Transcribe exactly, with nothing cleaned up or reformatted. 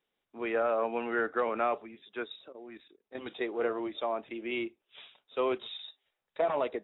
we uh, when we were growing up, we used to just always imitate whatever we saw on T V. So it's kind of like a